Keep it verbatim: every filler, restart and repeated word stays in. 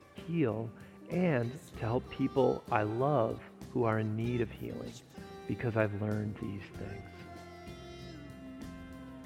heal, and to help people I love who are in need of healing, because I've learned these things.